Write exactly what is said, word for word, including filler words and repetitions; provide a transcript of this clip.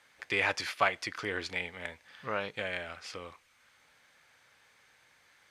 they had to fight to clear his name, and right, yeah, yeah. So